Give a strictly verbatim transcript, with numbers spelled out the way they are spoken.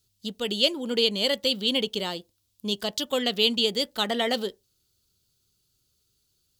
இப்படி ஏன் உன்னுடைய நேரத்தை வீணடிக்கிறாய்? நீ கற்றுக்கொள்ள வேண்டியது கடலளவு.